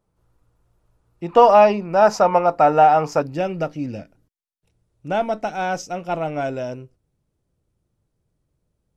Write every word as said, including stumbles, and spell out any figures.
Ito ay nasa mga talaang sadyang dakila na mataas ang karangalan